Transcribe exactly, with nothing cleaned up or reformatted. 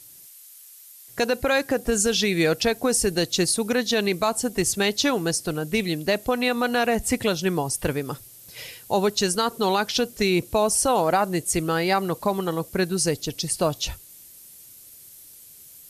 Kada projekat zaživi, očekuje se da će sugrađani bacati smeće umjesto na divljim deponijama na reciklažnim ostrvima. Ovo će znatno olakšati posao radnicima javno-komunalnog preduzeća Čistoća.